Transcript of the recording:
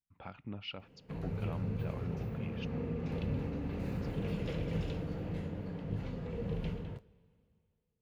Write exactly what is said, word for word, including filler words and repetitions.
Partnerschaftsprogramm der Europäischen Union.